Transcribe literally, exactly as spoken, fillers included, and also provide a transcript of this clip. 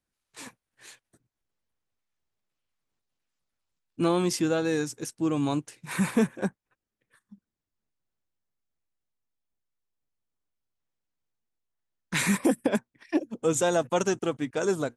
No, mi ciudad es, es puro monte. O sea, la parte tropical es la